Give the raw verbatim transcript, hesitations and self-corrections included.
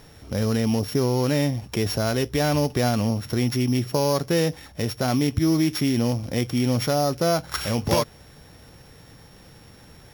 È un'emozione che sale piano piano, stringimi forte e stammi più vicino, e chi non salta è un po'...